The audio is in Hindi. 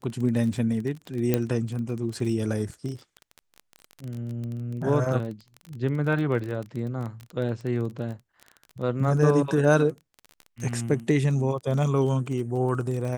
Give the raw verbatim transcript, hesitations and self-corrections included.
कुछ भी टेंशन नहीं थी, रियल टेंशन तो दूसरी है लाइफ की। हम्म, वो तो आ, है। जिम्मेदारी बढ़ जाती है ना, तो ऐसे ही होता है, वरना तो। जिम्मेदारी तो यार, हम्म। एक्सपेक्टेशन बहुत है ना लोगों की, बोर्ड दे रहा